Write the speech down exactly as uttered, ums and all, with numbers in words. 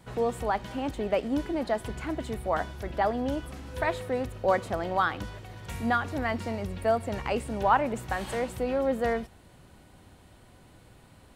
We'll select pantry that you can adjust the temperature for, for deli meats, fresh fruits, or chilling wine. Not to mention its built-in ice and water dispenser, so you're reserved